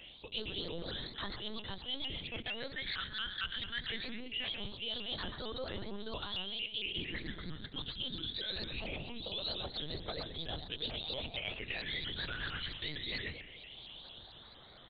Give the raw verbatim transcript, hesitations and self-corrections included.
Haciendo canciones ciertamente a todo el mundo árabe y todas las naciones palestinas de